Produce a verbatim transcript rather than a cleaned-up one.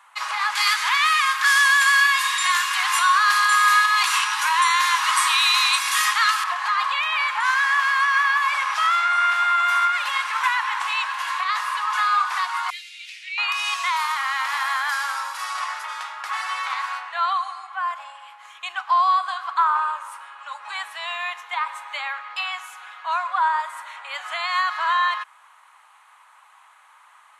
There is or was is ever